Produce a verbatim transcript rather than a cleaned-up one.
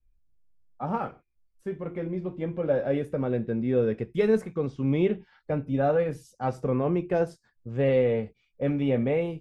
Ajá, sí, porque al mismo tiempo la- hay este malentendido de que tienes que consumir cantidades astronómicas de M D M A